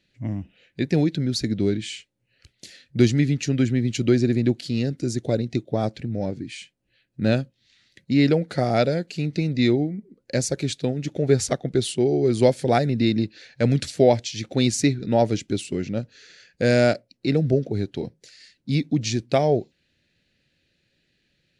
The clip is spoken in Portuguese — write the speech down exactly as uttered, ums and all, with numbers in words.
Hum. Ele tem oito mil seguidores. Em dois mil e vinte e um, dois mil e vinte e dois, ele vendeu quinhentos e quarenta e quatro imóveis, né? E ele é um cara que entendeu essa questão de conversar com pessoas, o offline dele é muito forte, de conhecer novas pessoas, né? É, ele é um bom corretor. E o digital